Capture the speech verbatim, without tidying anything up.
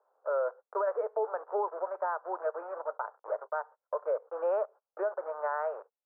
เออคือเวลาที่ไอ้ปุ้มมันพูดกูก็ไม่กล้าพูดไงเพราะนี่มันคนปากเสียถูกป่ะโอเคทีนี้เรื่องเป็นยังไง